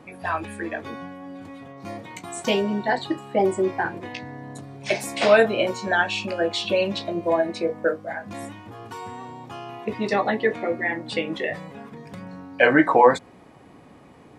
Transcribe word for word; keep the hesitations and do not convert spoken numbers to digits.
you found freedom. Staying in touch with friends and family. Explore the international exchange and volunteer programs. If you don't like your program, change it. Every course